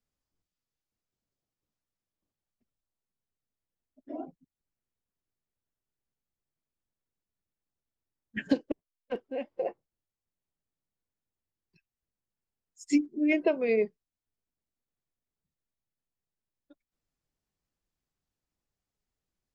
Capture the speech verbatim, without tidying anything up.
Sí, cuéntame.